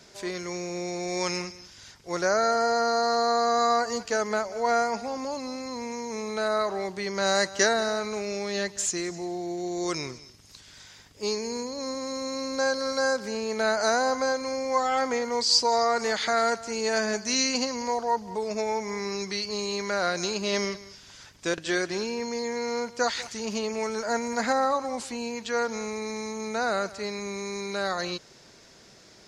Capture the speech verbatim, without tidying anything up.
غافلون أولئك مأواهم النار بما كانوا يكسبون إن الذين آمنوا وعملوا الصالحات يهديهم ربهم بإيمانهم تجري من تحتهم الأنهار في جنات النعيم